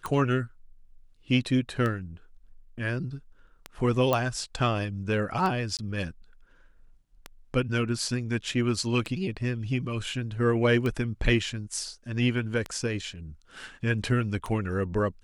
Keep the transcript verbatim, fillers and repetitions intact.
corner he too turned, and for the last time their eyes met. But noticing that she was looking at him, he motioned her away with impatience and even vexation, and turned the corner abruptly.